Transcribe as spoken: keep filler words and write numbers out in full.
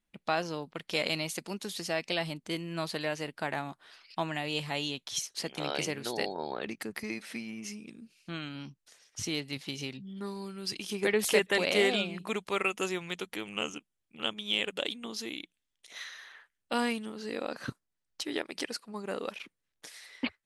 ¿Qué pasó? Porque en este punto usted sabe que la gente no se le va a acercar a, a una vieja y X, o sea, tiene que Ay, ser usted. no, marica, qué difícil. Mm, sí, es difícil, No, no sé. ¿Y qué, pero usted qué tal que el puede. grupo de rotación me toque una, una mierda y no sé? Ay, no sé, baja. Yo ya me quiero es como graduar.